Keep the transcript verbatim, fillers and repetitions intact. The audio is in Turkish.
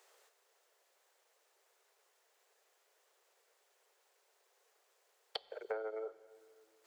Ee,